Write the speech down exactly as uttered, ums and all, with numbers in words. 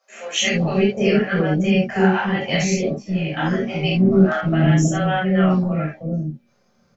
Ufuje ko bitewe n'amateka ahari ashingiye ahanini ku ntambara z'abami n'abakoloni